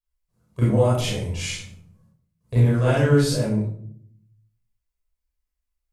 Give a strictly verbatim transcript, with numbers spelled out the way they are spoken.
We want change. In your letters and